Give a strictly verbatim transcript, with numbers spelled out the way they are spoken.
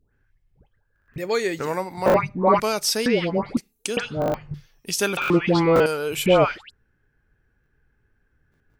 Det var ju... Man har, man har börjat säga vad man tycker. Istället för att liksom, uh, köra.